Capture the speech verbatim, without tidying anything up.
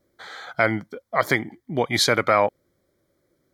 And I think what you said about